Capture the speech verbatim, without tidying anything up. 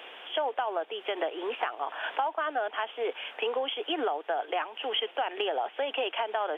受到了地震的影响哦，包括呢，它是评估是一楼的梁柱是断裂了，所以可以看到的